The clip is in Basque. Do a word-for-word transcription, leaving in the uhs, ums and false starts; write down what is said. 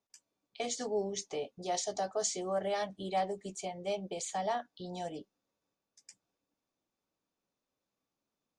Ez dugu uste jasotako zigorrean iradokitzen den bezala inori.